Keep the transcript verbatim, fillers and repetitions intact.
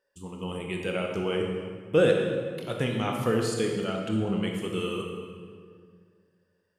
Just want to go ahead and get that out the way. But I think my first statement I do want to make for the